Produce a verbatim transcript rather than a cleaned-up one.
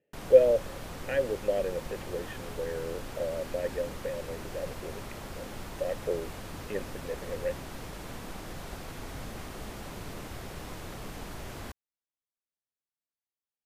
Well, I was not in a situation where uh, my young family was out of work, not for insignificant reasons.